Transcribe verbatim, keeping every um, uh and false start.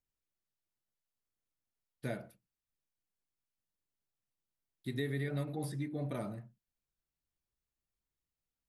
Certo. Que deveria não conseguir comprar, né?